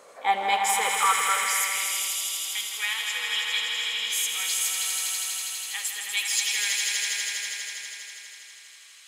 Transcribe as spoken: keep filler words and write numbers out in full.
and mix it on low speed, and gradually increase our speed as the mixture